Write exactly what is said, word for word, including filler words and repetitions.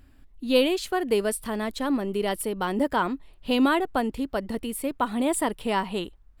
येळेश्व़र देवस्थानाच्या मंदिराचे बांधकाम हेमाडपंथी पद्धतीचे पाहण्यासारखे आहे.